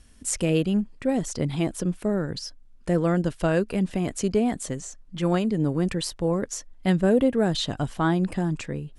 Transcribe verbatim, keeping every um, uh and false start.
Skating, dressed in handsome furs. They learned the folk and fancy dances, joined in the winter sports, and voted Russia a fine country.